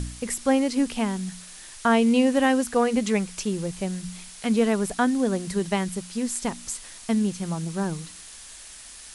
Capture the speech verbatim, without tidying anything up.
Explain it who can. I knew that I was going to drink tea with him, and yet I was unwilling to advance a few steps and meet him on the road.